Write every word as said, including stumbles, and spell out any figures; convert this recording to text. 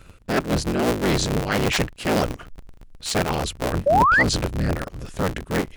"That was no reason why you should kill him," said Osborn in the positive manner of the third degree.